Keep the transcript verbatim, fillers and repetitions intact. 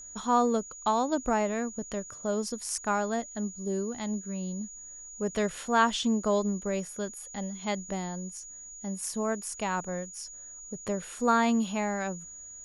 The hall looked all the brighter with their clothes of scarlet and blue and green, with their flashing golden bracelets and headbands and sword scabbards, with their flying hair of